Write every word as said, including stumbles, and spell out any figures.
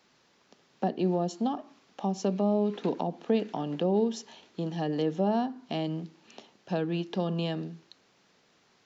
but it was not possible to operate on those in her liver and peritoneum